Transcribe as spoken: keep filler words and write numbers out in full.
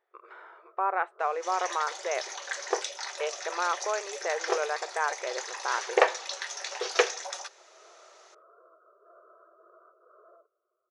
parasta oli varmaan se, että mä koin itse, että mulle oli aika tärkeää, että mä pääsin